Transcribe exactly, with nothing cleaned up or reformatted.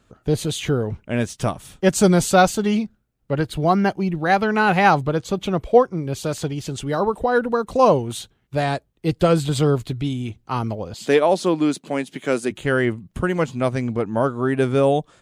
This is true. And it's tough. It's a necessity, but it's one that we'd rather not have. But it's such an important necessity since we are required to wear clothes that it does deserve to be on the list. They also lose points because they carry pretty much nothing but Margaritaville